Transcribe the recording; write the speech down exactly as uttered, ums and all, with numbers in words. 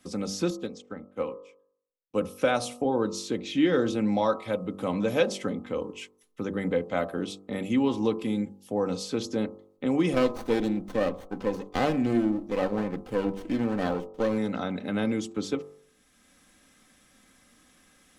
as an assistant strength coach. But fast forward six years and Mark had become the head strength coach for the Green Bay Packers, and he was looking for an assistant. And we had stayed in touch because I knew that I wanted to coach even when I was playing, and I knew specifically